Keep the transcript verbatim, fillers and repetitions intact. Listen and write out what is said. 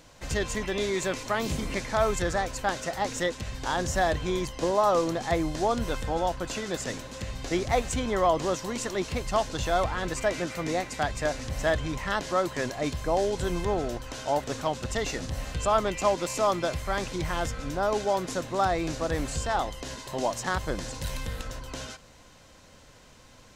To the news of Frankie Kokoza's X Factor exit and said he's blown a wonderful opportunity. The eighteen-year-old was recently kicked off the show, and a statement from the X Factor said he had broken a golden rule of the competition. Simon told The Sun that Frankie has no one to blame but himself for what's happened.